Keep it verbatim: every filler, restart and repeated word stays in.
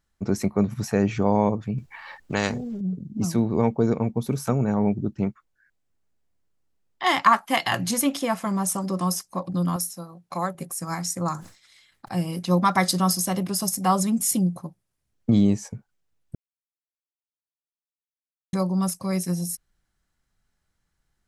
assim, quando você é jovem, né? Hum, Isso é não. uma coisa, é uma construção, né, ao longo do tempo. É, até dizem que a formação do nosso, có- do nosso córtex, eu acho, sei lá, é, de alguma parte do nosso cérebro só se dá aos vinte e cinco. Isso. De algumas coisas, assim.